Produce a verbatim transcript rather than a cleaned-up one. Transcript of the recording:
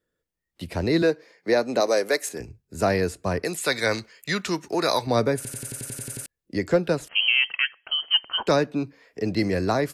Die Kanäle werden dabei wechseln, sei es bei Instagram, YouTube oder auch mal bei F Ihr könnt das gestalten, indem ihr live